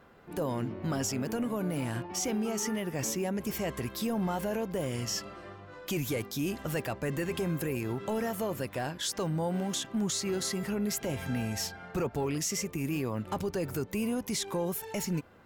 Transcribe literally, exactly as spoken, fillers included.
Τον μαζί με τον γονέα σε μια συνεργασία με τη θεατρική ομάδα Ροντές. Κυριακή δεκαπέντε Δεκεμβρίου, ώρα δώδεκα, στο Μόμους Μουσείο Σύγχρονης Τέχνης. Προπόληση εισιτηρίων από το εκδοτήριο της ΚΟΘ Εθνική.